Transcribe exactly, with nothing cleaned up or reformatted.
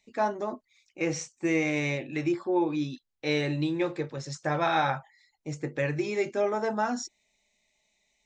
platicando, este, le dijo y el niño que pues estaba, este, perdido y todo lo demás,